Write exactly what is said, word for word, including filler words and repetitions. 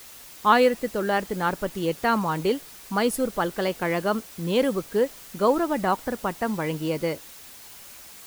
ஆயிரத்து தொள்ளாயிரத்து நாற்பத்தி எட்டாம் ஆண்டில் மைசூர் பல்கலைக்கழகம் நேருவுக்கு கௌரவ டாக்டர் பட்டம் வழங்கியது.